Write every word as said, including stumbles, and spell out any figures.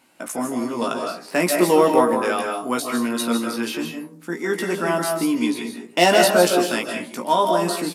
That form utilized. Thanks to Laura Borgendale, Western Minnesota musician, for Ear to the Ground's theme music. And a special thank you to all of Lansing